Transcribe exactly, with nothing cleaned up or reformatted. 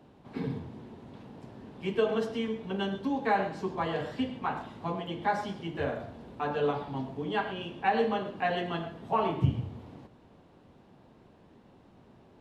Kita mesti menentukan supaya khidmat komunikasi kita adalah mempunyai elemen-elemen quality.